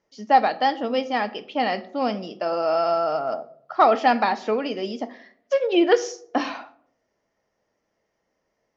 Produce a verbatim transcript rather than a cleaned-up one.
是再把单纯魏仙儿给骗来做你的靠山，把手里的遗产，这女的是啊。